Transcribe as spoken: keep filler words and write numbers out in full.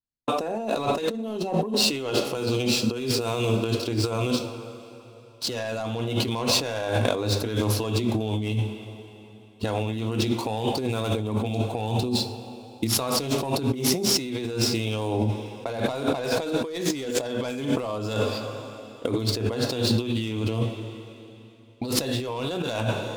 Até, ela até ganhou Jabuti, eu acho que faz uns dois anos, dois, três anos, que era a Monique Malcher. Ela escreveu Flor de Gume, que é um livro de contos, né? Ela ganhou como contos. E são assim uns contos bem sensíveis, assim, ou. Parece quase, parece quase poesia, sabe? Mais em prosa. Eu gostei bastante do livro. Você é de onde, André?